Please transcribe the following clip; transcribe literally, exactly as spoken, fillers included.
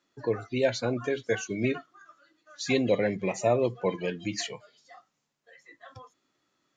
Pocos días antes de asumir, siendo reemplazado por Del Viso.